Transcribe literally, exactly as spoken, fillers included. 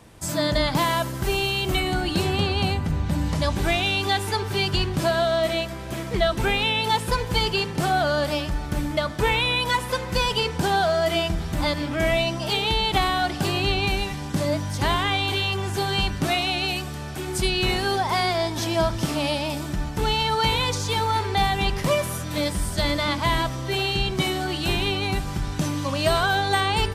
And a happy new year. Now bring us some figgy pudding. Now bring us some figgy pudding. Now bring us some figgy pudding and bring it out here. The tidings we bring to you and your king. We wish you a Merry Christmas and a happy